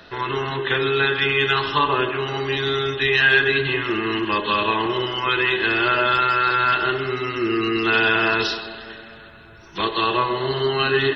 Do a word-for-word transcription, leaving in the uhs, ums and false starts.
كونوا كالذين خرجوا من ديارهم بطرا ورئاء الناس بطرا ورئاء